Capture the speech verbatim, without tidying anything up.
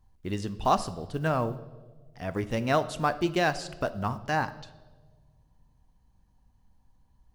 It is impossible to know. Everything else might be guessed, but not that.